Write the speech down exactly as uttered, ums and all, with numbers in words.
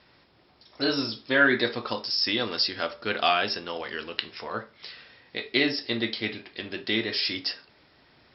This is very difficult to see unless you have good eyes and know what you're looking for. It is indicated in the data sheet